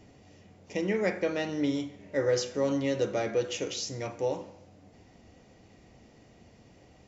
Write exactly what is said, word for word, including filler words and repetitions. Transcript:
can you recommend me a restaurant near The Bible Church Singapore